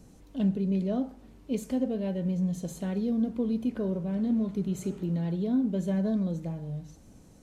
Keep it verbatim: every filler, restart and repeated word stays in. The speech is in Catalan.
En primer lloc, és cada vegada més necessària una política urbana multidisciplinària basada en les dades.